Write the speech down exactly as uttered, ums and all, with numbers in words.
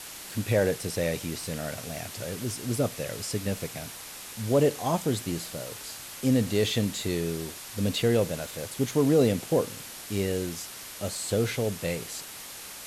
compared it to, say, a Houston or an Atlanta. It was it was up there. It was significant. What it offers these folks, in addition to the material benefits, which were really important, is a social base.